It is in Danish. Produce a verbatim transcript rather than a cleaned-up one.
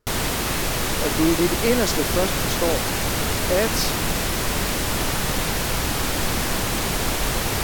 at du i dit inderste først forstår, at